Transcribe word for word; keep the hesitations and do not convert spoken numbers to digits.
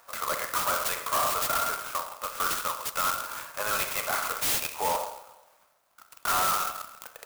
for like a cleansing process after the film, the first film was done. And then when he came back for the sequel, um,